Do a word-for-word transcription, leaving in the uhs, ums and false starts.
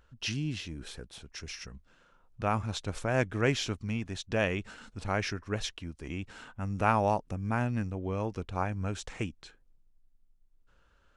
Jesu, said Sir Tristram, thou hast a fair grace of me this day, that I should rescue thee, and thou art the man in the world that I most hate.